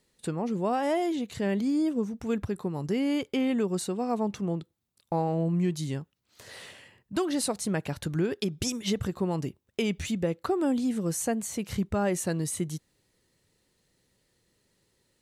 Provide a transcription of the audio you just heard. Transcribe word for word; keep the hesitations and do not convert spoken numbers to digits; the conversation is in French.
Justement, je vois, hey, j'ai écrit un livre, vous pouvez le précommander et le recevoir avant tout le monde. En mieux dit. Hein. Donc j'ai sorti ma carte bleue et bim, j'ai précommandé. Et puis, ben, comme un livre, ça ne s'écrit pas et ça ne s'édite